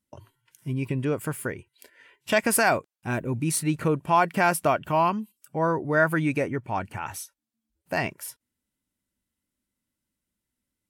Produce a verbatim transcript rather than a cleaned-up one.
and you can do it for free. Check us out at obesity code podcast dot com or wherever you get your podcasts. Thanks.